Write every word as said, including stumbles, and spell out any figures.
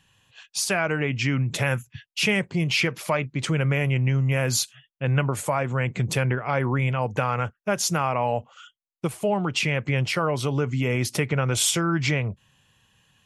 Saturday, June tenth, championship fight between Amanda Nunes and number five ranked contender Irene Aldana. That's not all. The former champion Charles Olivier is taking on the surging